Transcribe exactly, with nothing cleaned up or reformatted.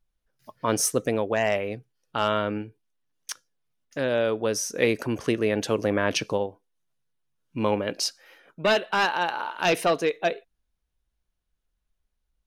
on slipping away um, uh, was a completely and totally magical moment. But I, I, I felt it. I,